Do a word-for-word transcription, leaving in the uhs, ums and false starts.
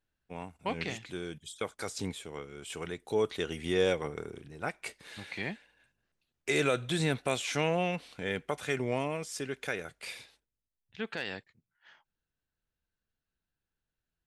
Hein, euh, Ok, juste le, du surfcasting sur, euh, sur les côtes, les rivières, euh, les lacs. ok. Et la deuxième passion, et pas très loin, c'est le kayak. Le kayak.